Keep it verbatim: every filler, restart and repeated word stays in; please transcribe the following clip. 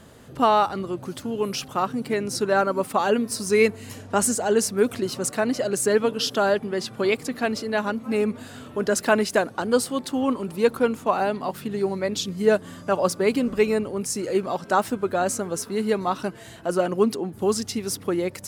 ein paar andere Kulturen, Sprachen kennenzulernen, aber vor allem zu sehen, was ist alles möglich, was kann ich alles selber gestalten, welche Projekte kann ich in der Hand nehmen und das kann ich dann anderswo tun und wir können vor allem auch viele junge Menschen hier nach Ostbelgien bringen und sie eben auch dafür begeistern, was wir hier machen, also ein rundum positives Projekt.